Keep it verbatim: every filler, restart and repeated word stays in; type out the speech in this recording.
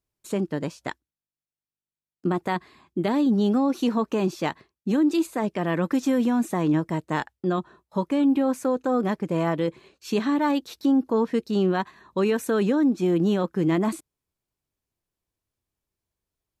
セントでした。また、だいに号被保険者よんじゅっさいからろくじゅうよんさいの方の保険料相当額である支払基金交付金はおよそよんじゅうにおくななせん